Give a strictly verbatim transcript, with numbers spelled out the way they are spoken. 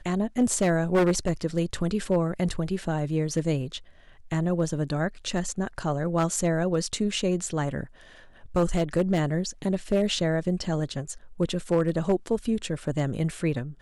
Anna and Sarah were respectively twenty-four and twenty-five years of age. Anna was of a dark chestnut color, while Sarah was two shades lighter. Both had good manners and a fair share of intelligence, which afforded a hopeful future for them in freedom.